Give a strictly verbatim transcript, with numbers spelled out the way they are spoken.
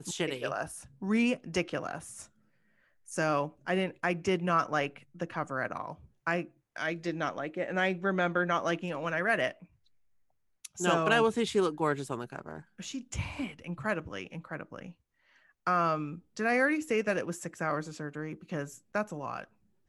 It's ridiculous. Shitty. Ridiculous. So I didn't, I did not like the cover at all. I, I did not like it. And I remember not liking it when I read it. So, no, but I will say she looked gorgeous on the cover. She did. Incredibly, incredibly. Um, did I already say that it was six hours of surgery? Because that's a lot.